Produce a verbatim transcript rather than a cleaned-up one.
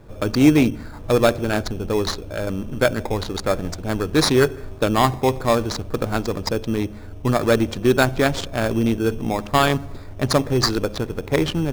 Ideally, I would like to be announcing that those um, veterinary courses will be starting in September of this year. They're not. Both colleges have put their hands up and said to me, we're not ready to do that yet. Uh, we need a little more time. In some cases about certification.